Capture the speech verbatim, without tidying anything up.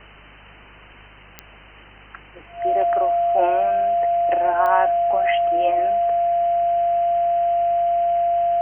Respira profund, rar, conștient.